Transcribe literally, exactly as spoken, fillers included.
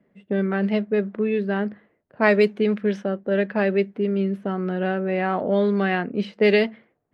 düşünüyorum ben hep ve bu yüzden kaybettiğim fırsatlara, kaybettiğim insanlara veya olmayan işlere